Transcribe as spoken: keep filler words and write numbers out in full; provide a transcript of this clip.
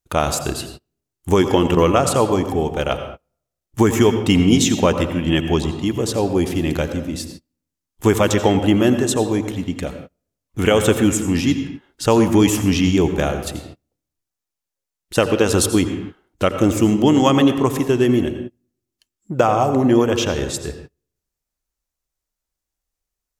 ca astăzi. Voi controla sau voi coopera? Voi fi optimist și cu atitudine pozitivă sau voi fi negativist? Voi face complimente sau voi critica? Vreau să fiu slujit sau îi voi sluji eu pe alții? S-ar putea să spui, dar când sunt bun, oamenii profită de mine. Da, uneori așa este.